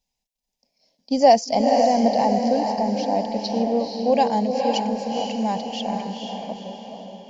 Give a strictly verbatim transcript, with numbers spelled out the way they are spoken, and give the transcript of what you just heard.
Dieser ist entweder mit einem Fünfgang-Schaltgetriebe oder einer vierstufigen Automatikschaltung gekoppelt.